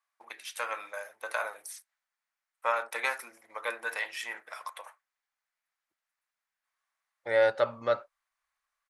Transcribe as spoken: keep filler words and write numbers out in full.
ممكن تشتغل داتا اناليست، فاتجهت لمجال داتا انجينير اكتر. آه، طب ما